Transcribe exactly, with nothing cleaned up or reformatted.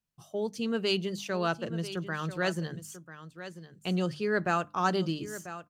A whole team of agents show up at Mister Brown's residence, and you'll hear about oddities,